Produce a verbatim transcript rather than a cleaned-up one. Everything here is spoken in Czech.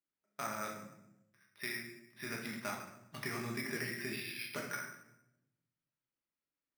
a chci si zatím ptát na ty hodnoty, které chceš tak